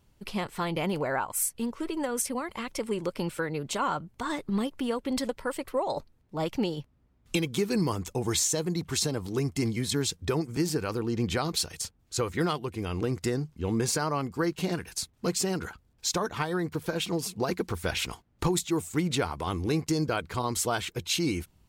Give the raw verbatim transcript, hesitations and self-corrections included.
you can't find anywhere else, including those who aren't actively looking for a new job, but might be open to the perfect role, like me. In a given month, over seventy percent of LinkedIn users don't visit other leading job sites. So if you're not looking on LinkedIn, you'll miss out on great candidates, like Sandra. Start hiring professionals like a professional. Post your free job on linkedin.com slash achieve